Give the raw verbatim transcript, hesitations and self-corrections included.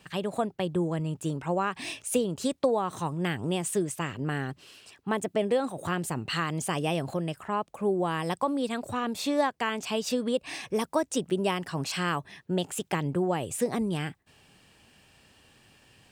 ให้ทุกคนไปดูกันจริงๆเพราะว่าสิ่งที่ตัวของหนังเนี่ยสื่อสารมามันจะเป็นเรื่องของความสัมพันธ์สายใยของคนในครอบครัวแล้วก็มีทั้งความเชื่อการใช้ชีวิตแล้วก็จิตวิญญาณของชาวเม็กซิกันด้วยซึ่งอันเนี้ย